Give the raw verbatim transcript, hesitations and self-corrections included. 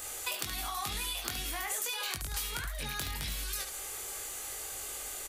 My only, my bestie.